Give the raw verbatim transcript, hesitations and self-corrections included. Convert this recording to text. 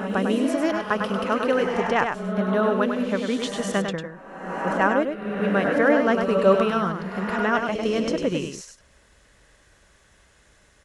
By means of it, I can calculate the depth and know when we have reached the center. Without it, we might very likely go beyond and come out at the antipodes.